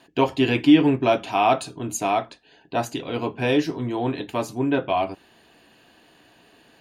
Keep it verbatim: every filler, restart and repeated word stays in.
Doch die Regierung bleibt hart und sagt, dass die Europäische Union etwas Wunderbares ist.